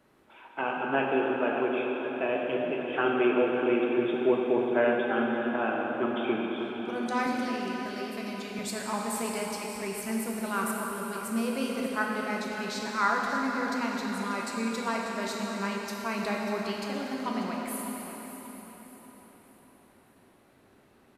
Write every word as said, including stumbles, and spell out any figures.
uh, a mechanism by which uh, it, it can be hopefully to support both parents and uh, young students. But undoubtedly, the Leaving and Junior Cert obviously did take precedence over the last couple of weeks. Maybe the Department of Education are turning their attentions now to July provisioning and might find out more detail in the coming weeks.